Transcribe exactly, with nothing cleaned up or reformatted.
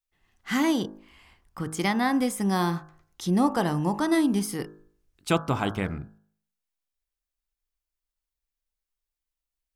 はい、こちらなんですが、昨日から動かないんです。ちょっと拝見。